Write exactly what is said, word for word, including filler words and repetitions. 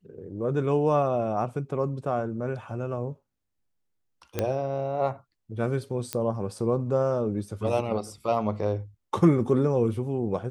الواد اللي هو، عارف انت الواد بتاع المال الحلال اهو. ياه. مش عارف اسمه الصراحة، بس الواد ده ولا انا بيستفزني. بس فاهمك، ايوه. كل كل ما بشوفه